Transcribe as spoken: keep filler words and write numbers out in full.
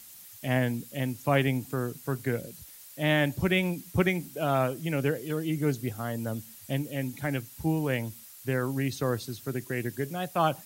and and fighting for, for good, and putting putting uh, you know their, their egos behind them, and, and kind of pooling their resources for the greater good. And I thought,